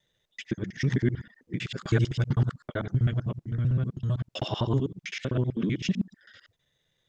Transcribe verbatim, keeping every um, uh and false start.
Çünkü işte kıyafet almak, yardım yapmak, bunlar pahalı işler olduğu için